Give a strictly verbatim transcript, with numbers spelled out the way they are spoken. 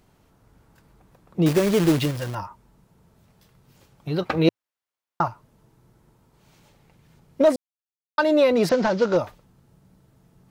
你跟印度竞争啊？你这你啊？那八零年你生产这个，